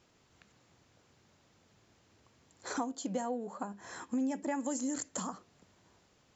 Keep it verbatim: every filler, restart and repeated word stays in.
а у тебя ухо у меня прям возле рта